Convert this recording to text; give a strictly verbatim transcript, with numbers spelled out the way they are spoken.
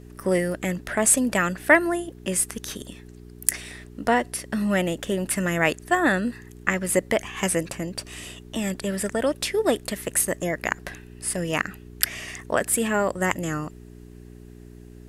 glue and pressing down firmly is the key. But when it came to my right thumb, I was a bit hesitant and it was a little too late to fix the air gap. So yeah, let's see how that nail